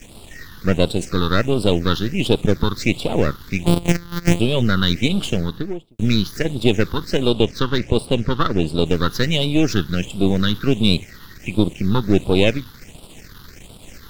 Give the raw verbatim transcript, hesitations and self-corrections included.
Badacze z Colorado zauważyli, że proporcje ciała wskazują na największą otyłość w miejscach, gdzie w epoce lodowcowej postępowały zlodowacenia i o żywność było najtrudniej. Figurki mogły pojawić